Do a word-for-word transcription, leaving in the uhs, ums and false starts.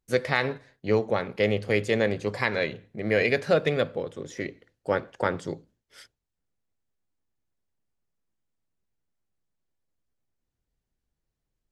只看油管给你推荐的你就看而已，你没有一个特定的博主去关关注。